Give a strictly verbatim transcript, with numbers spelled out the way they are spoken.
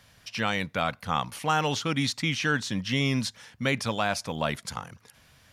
giant dot com. Flannels, hoodies, t-shirts, and jeans made to last a lifetime.